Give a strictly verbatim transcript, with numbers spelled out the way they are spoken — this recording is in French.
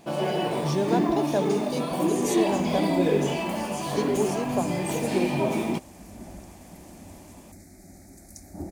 Je m'apprête à voter pour l'excellent amendement déposé par Monsieur Legault.